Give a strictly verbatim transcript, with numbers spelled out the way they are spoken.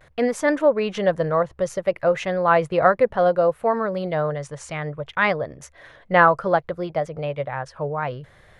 In the central region of the North Pacific Ocean lies the archipelago formerly known as the Sandwich Islands, now collectively designated as Hawaii.